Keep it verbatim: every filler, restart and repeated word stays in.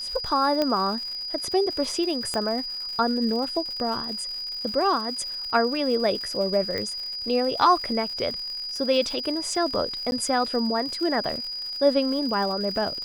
Papa and Ma had spent the preceding summer on the Norfolk Broads. The Broads are really lakes or rivers, nearly all connected, so they had taken a sailboat and sailed from one to another, living meanwhile on their boat.